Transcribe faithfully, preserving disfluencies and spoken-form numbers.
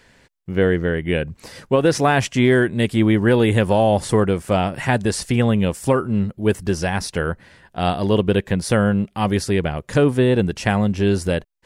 Very, very good. Well, this last year, Nikki, we really have all sort of uh, had this feeling of flirting with disaster, uh, a little bit of concern, obviously, about COVID and the challenges that